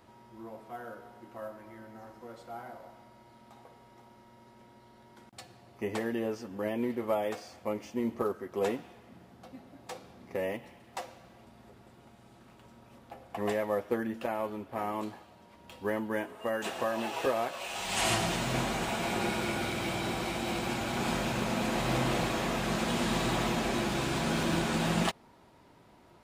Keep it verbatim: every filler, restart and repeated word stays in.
rural fire department here in northwest Iowa. Okay, here it is, a brand new device, functioning perfectly. Okay. Here we have our thirty thousand pound Rembrandt Fire Department truck.